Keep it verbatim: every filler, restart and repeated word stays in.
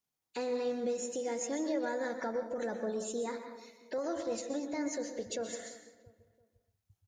En la investigación llevada a cabo por la policía, todos resultan sospechosos.